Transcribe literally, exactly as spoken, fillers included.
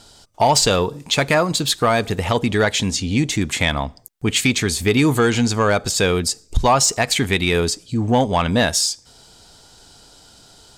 Also, check out and subscribe to the Healthy Directions YouTube channel, which features video versions of our episodes plus extra videos you won't want to miss.